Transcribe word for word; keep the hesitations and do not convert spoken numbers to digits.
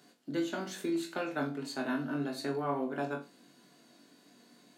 Deixa uns fills que el reemplaçaran en la seua obra de